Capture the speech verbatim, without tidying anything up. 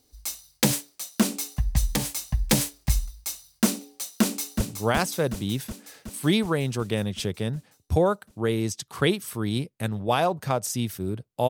Grass-fed beef, free-range organic chicken, pork raised crate-free, and wild-caught seafood, all